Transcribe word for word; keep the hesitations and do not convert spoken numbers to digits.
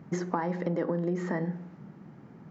his wife and their only son.